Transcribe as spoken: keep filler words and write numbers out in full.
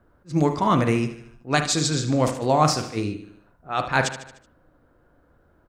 is more comedy. Lexus is more philosophy. Uh, Patrick